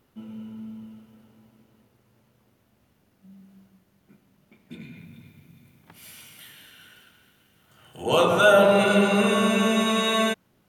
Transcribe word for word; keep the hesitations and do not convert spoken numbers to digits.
وذن